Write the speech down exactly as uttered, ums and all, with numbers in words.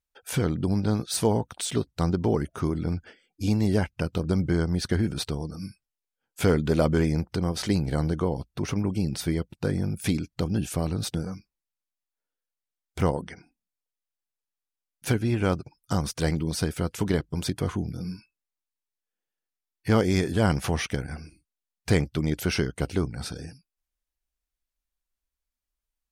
följde hon den svagt sluttande borgkullen in i hjärtat av den böhmiska huvudstaden. Följde labyrinten av slingrande gator som låg insvepta i en filt av nyfallen snö. Prag. Förvirrad ansträngde hon sig för att få grepp om situationen. Jag är hjärnforskare, tänkte hon i ett försök att lugna sig.